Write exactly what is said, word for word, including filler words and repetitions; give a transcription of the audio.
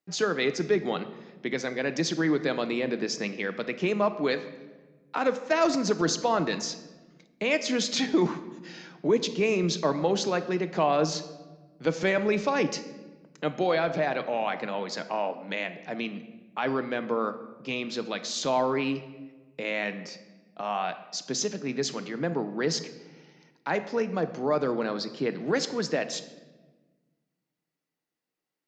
survey, it's a big one, because I'm going to disagree with them on the end of this thing here, but they came up with, out of thousands of respondents, answers to which games are most likely to cause the family fight. And boy, I've had, oh, I can always, oh man, I mean, I remember games of like Sorry and uh, specifically this one. Do you remember Risk? I played my brother when I was a kid. Risk was that